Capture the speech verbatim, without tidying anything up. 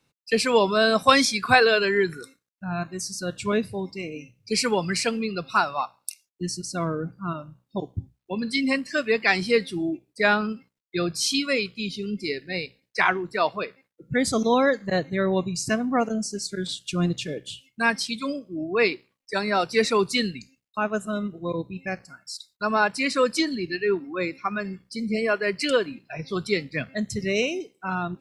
这是我们欢喜快乐的日子。Uh, this is a joyful day. 这是我们生命的盼望。This is our um, hope. 我们今天特别感谢主，将有七位弟兄姐妹加入教会。Praise the Lord that there will be seven brothers and sisters join the church. 那其中五位将要接受浸礼。Five of them will be baptized. 那么接受浸礼的这五位，他们今天要在这里来做见证。And today, um,